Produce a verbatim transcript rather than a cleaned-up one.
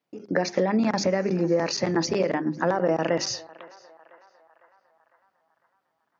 Gaztelaniaz erabili behar zen hasieran, halabeharrez.